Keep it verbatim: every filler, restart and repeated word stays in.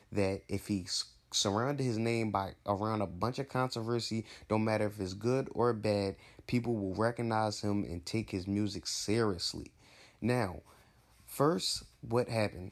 that if he surrounded his name by around a bunch of controversy, don't matter if it's good or bad, people will recognize him and take his music seriously. Now, first, what happened?